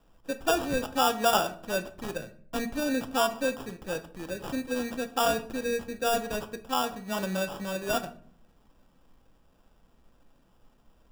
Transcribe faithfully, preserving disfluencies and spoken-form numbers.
The pleasure is called love towards Buddha, and pain is called hatred towards Buddha, simply insofar as Buddha is regarded as the cause of one emotion or the other.